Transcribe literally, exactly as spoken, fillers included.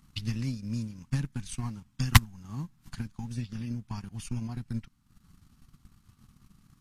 de lei minim per persoană per lună, cred că optzeci de lei nu pare o sumă mare pentru